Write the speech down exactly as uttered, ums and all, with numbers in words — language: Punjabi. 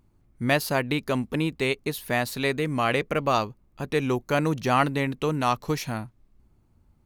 ਮੈਂ ਸਾਡੀ ਕੰਪਨੀ 'ਤੇ ਇਸ ਫੈਸਲੇ ਦੇ ਮਾੜੇ ਪ੍ਰਭਾਵ ਅਤੇ ਲੋਕਾਂ ਨੂੰ ਜਾਣ ਦੇਣ ਤੋਂ ਨਾਖੁਸ਼ ਹਾਂ।